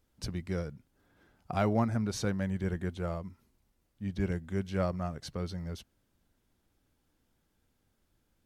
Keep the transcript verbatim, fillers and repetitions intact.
to be good. I want him to say, man, you did a good job. You did a good job not exposing those